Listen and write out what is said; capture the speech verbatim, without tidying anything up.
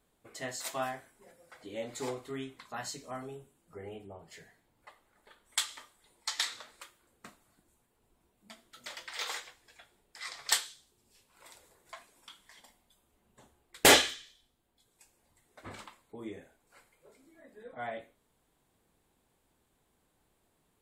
Test fire the M two oh three Classic Army grenade launcher. Oh yeah. Alright.